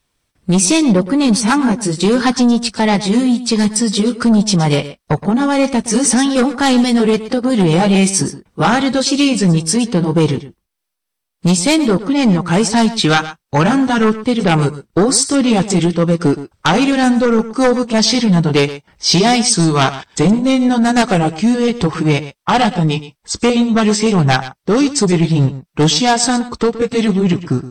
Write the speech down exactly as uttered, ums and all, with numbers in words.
にせんろくねんさんがつじゅうはちにちからじゅういちがつじゅうくにちまで行われた通算よんかいめのレッドブルエアレースワールドシリーズについて述べる。にせんろくねんの開催地は、オランダ・ロッテルダム、オーストリア・ツェルトベク、アイルランド・ロック・オブ・キャシェルなどで、試合数は前年のななからきゅうへと増え、新たに、スペイン・バルセロナ、ドイツ・ベルリン、ロシア・サンクトペテルブルク、